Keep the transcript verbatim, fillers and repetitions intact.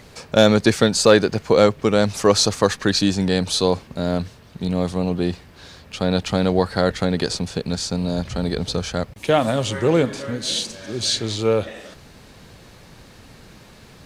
Um, a different side that they put out, but um, for us, our first pre-season game, so um, you know everyone will be trying to trying to work hard, trying to get some fitness, and uh, trying to get themselves sharp. Carlton House is brilliant. It's this is. Uh,